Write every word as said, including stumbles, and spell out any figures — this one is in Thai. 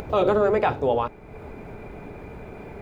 เออก็ทำไมไม่กักตัววะ